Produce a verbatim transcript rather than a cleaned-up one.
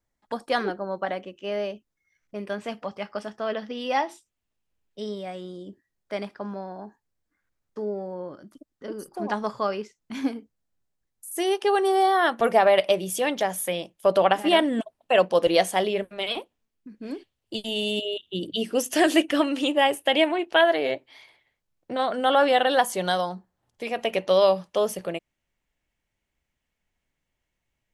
posteando como para que quede. Entonces posteas cosas todos los días y ahí tenés como tu... juntas dos hobbies. Sí, qué buena idea. Porque, a ver, edición ya sé. Fotografía Claro. no, pero podría salirme. Ujú. Y, y, y justo el de comida estaría muy padre. No, no lo había relacionado. Fíjate que todo, todo se conecta.